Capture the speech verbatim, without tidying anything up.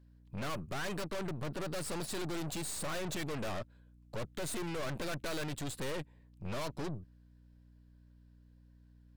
నా bank account భద్రతా సమస్యల గురించి సాయం చేయకుండా కొత్త సిమ్ను అంటగట్టాలని చూస్తే నాకు